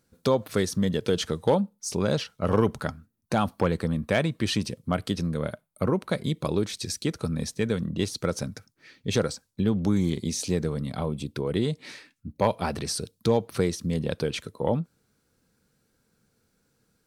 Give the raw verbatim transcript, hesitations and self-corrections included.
topfacemedia точка ком слэш рубка. Там в поле комментарий пишите «маркетинговая рубка» и получите скидку на исследование десять процентов. Еще раз, любые исследования аудитории по адресу topfacemedia точка ком